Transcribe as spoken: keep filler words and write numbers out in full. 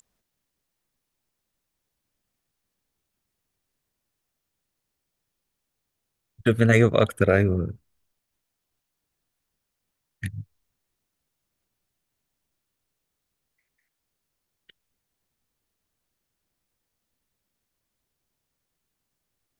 شوف مين هيجيب اكتر، ايوه.